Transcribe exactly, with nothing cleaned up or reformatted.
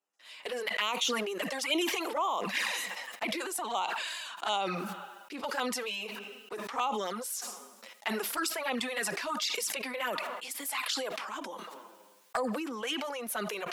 It doesn't actually mean that there's anything wrong. I do this a lot. Um, people come to me with problems, and the first thing I'm doing as a coach is figuring out, is this actually a problem? Are we labeling something a